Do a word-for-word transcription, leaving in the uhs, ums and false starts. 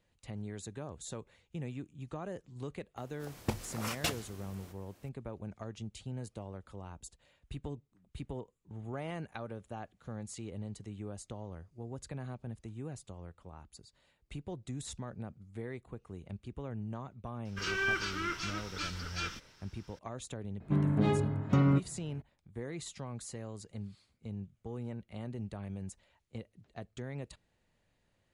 ten years ago. So, you know, you, you got to look at other scenarios around the world. Think about when Argentina's dollar collapsed. People people ran out of that currency and into the U S dollar. Well, what's going to happen if the U S dollar collapses? People do smarten up very quickly, and people are not buying the recovery narrative anymore, and people are starting to be defensive. We've seen very strong sales in, in bullion and in diamonds it, at during a time